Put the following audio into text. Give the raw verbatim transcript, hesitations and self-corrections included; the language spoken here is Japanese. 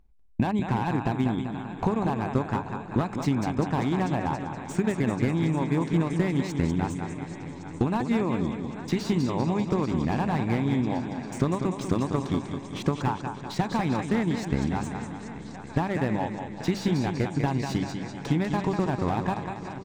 何かあるたびに、コロナがどか、ワクチンがどか言いながら、すべての原因を病気のせいにしています。同じように、自身の思い通りにならない原因を、その時その時、人か、社会のせいにしています。誰でも、自身が決断し、決めたことだと分かる。